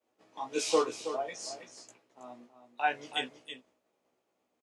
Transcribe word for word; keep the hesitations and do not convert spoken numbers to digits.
on this sort of device, um, I'm in, in